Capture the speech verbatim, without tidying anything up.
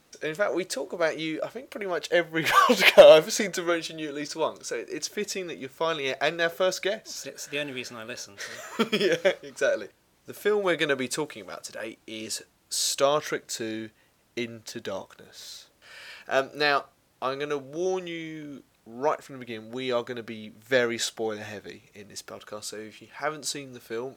In fact, we talk about you, I think, pretty much every podcast. I've seen to mention you at least once. So it's fitting that you're finally and our first guest. It's the only reason I listen. So. Yeah, exactly. The film we're going to be talking about today is Star Trek two Into Darkness. Um, now, I'm going to warn you right from the beginning, we are going to be very spoiler heavy in this podcast. So if you haven't seen the film,